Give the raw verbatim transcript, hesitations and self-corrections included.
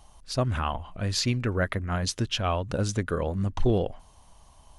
Somehow, I seemed to recognize the child as the girl in the pool.